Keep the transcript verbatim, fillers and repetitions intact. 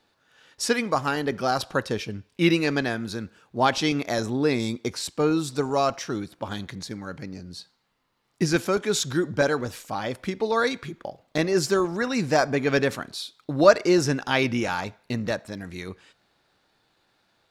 Sitting behind a glass partition, eating M and M's and watching as Ling exposed the raw truth behind consumer opinions. Is a focus group better with five people or eight people? And is there really that big of a difference? What is an I D I, in-depth interview?